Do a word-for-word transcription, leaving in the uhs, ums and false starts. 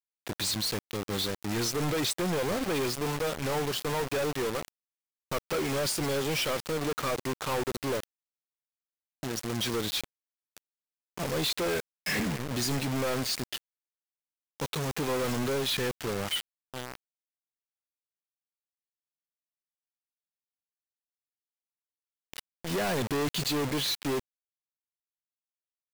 Bizim sektörde özellikle. Yazılımda istemiyorlar da yazılımda ne olursan ol gel diyorlar. Hatta üniversite mezun şartını bile kaldırdılar yazılımcılar için. Ama işte bizim gibi mühendislik otomotiv alanında şey yapıyorlar. Yani B iki C bir diye